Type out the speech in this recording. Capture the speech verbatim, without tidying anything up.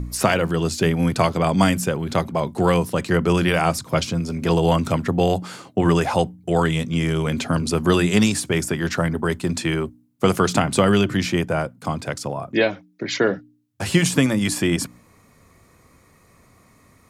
side of real estate, when we talk about mindset, when we talk about growth, like your ability to ask questions and get a little uncomfortable will really help orient you in terms of really any space that you're trying to break into for the first time. So I really appreciate that context a lot. Yeah, for sure. A huge thing that you see